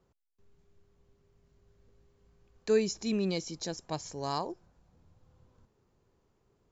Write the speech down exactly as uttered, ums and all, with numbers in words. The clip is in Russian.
то есть ты меня сейчас послал